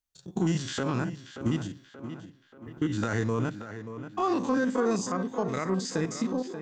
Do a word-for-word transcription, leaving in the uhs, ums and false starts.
O Kwid chama, né? Kwid. Kwid da Renault, né? Quando ele foi lançado, cobraram de cento e cinquenta.